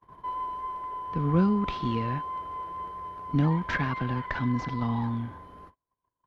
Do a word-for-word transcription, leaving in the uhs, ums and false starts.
The road here, no traveler comes along.